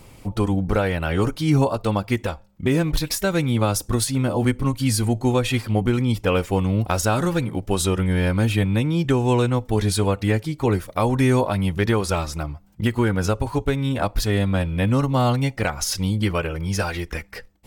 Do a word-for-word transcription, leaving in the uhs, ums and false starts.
autorů Briana Yorkieho a Toma Kitta. Během představení vás prosíme o vypnutí zvuku vašich mobilních telefonů a zároveň upozorňujeme, že není dovoleno pořizovat jakýkoliv audio ani videozáznam. Děkujeme za pochopení a přejeme nenormálně krásný divadelní zážitek.